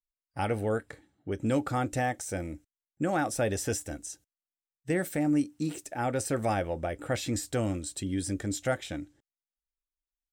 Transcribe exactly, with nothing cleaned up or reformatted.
out of work, with no contacts and no outside assistance. Their family eked out a survival by crushing stones to use in construction.